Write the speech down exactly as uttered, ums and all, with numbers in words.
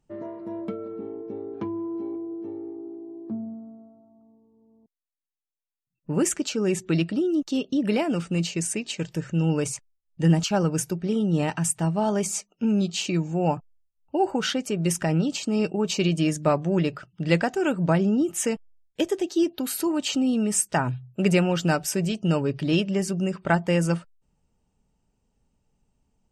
Выскочила из поликлиники и, глянув на часы, чертыхнулась. До начала выступления оставалось ничего. Ох уж эти бесконечные очереди из бабулек, для которых больницы – это такие тусовочные места, где можно обсудить новый клей для зубных протезов,